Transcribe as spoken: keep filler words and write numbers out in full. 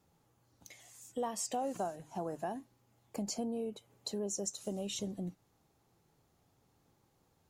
Lastovo, however, continued to resist Venetian incursions.